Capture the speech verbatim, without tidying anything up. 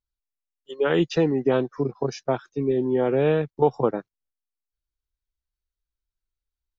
اینایی که میگن پول خوشبختی نمیاره بخورن.